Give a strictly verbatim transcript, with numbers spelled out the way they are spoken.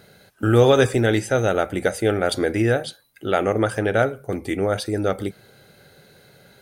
Luego de finalizada la aplicación las medidas, la norma general continúa siendo aplicable.